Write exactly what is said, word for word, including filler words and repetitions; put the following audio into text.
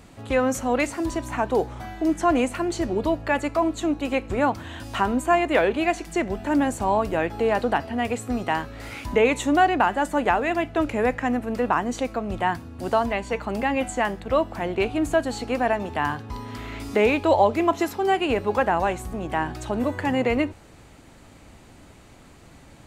기온 서울이 삼십사 도, 홍천이 삼십오 도까지 껑충 뛰겠고요. 밤사이에도 열기가 식지 못하면서 열대야도 나타나겠습니다. 내일 주말을 맞아서 야외 활동 계획하는 분들 많으실 겁니다. 무더운 날씨에 건강해지지 않도록 관리에 힘써주시기 바랍니다. 내일도 어김없이 소나기 예보가 나와 있습니다. 전국 하늘에는